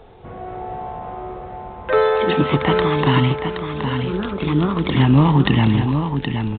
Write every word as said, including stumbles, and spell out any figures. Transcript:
Je ne sais pas trop parler, pas trop parler. De la mort ou de la mort ou de la mort ou de la mort.